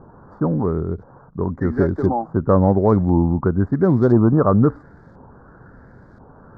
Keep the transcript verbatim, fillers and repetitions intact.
Euh, donc c'est un endroit que vous, vous connaissez bien. Vous allez venir à neuf